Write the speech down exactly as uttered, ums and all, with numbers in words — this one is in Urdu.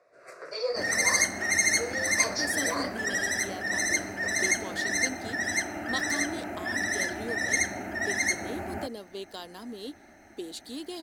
ایسا بھی نہیں کیا تھا کہ واشنگٹن کی مقامی آرٹ گیلریوں میں کتنے متنوع کارنامے پیش کیے گئے